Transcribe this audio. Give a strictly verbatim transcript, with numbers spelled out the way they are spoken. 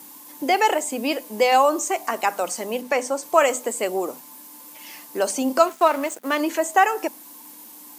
debe recibir de once a catorce mil pesos por este seguro. Los inconformes manifestaron que